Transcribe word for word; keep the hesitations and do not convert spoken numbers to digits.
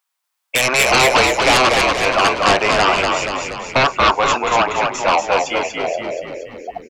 Amy always dominated on Friday nights. Parker wasn't enjoying himself as usual.